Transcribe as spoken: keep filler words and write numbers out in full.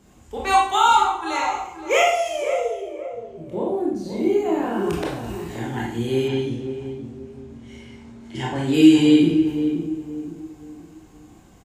O meu povo, mulher! Bom dia! Já banhei, já banhei.